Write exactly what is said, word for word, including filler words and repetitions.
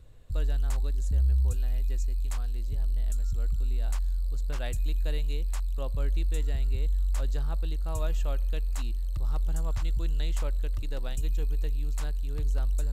पर जाना होगा जिसे हमें खोलना है। जैसे कि मान लीजिए हमने एम एस वर्ड को लिया, उस पर राइट क्लिक करेंगे, प्रॉपर्टी पे जाएंगे और जहाँ पर लिखा हुआ है शॉर्टकट की, वहाँ पर हम अपनी कोई नई शॉर्टकट की दबाएंगे जो अभी तक यूज़ ना की हो। एग्जांपल